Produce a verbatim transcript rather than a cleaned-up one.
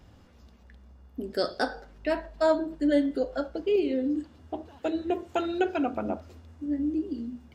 Go up, drop up, then go up again. Up and up and up and up and up. Indeed.